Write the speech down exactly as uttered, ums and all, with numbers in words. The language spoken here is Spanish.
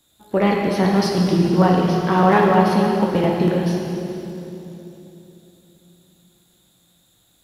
por artesanos individuales, ahora lo hacen cooperativas.